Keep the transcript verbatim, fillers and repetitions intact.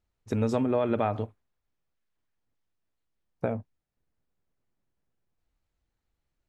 النظام اللي هو اللي بعده. تمام.